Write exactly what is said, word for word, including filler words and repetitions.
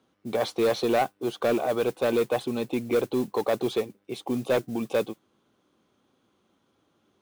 Gaztea zela, euskal abertzaletasunetik gertu kokatu zen, hizkuntzak bultzatu.